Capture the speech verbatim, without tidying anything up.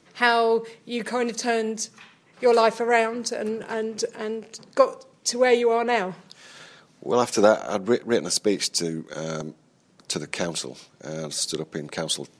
how you kind of turned your life around and, and, and got to where you are now. Well, after that, I'd written a speech to um, to the council. Uh, I stood up in council